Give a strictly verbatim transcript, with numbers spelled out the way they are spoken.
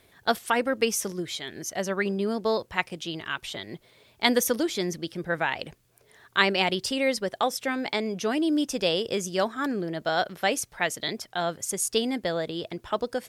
of fiber-based solutions as a renewable packaging option and the solutions we can provide. I'm Addie Teeters with Ahlstrom, and joining me today is Johan Luneba, Vice President of Sustainability and Public